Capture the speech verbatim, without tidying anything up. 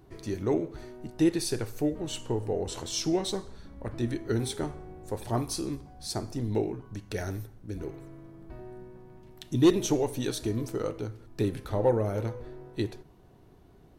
dialog, i det det sætter fokus på vores ressourcer og det vi ønsker for fremtiden, samt de mål vi gerne vil nå. I nitten toogfirs gennemførte David Copperrider et